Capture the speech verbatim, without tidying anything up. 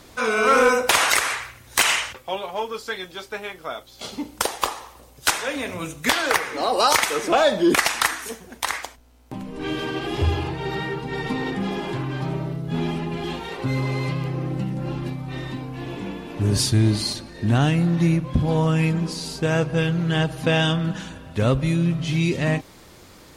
Hold, hold the singing, just the hand claps. Singing was good. I like the singing. This is ninety point seven F M W G X.